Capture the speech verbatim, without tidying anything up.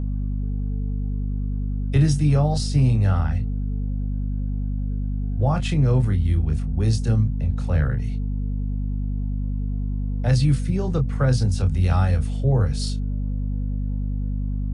It is the all-seeing eye, watching over you with wisdom and clarity. As you feel the presence of the Eye of Horus,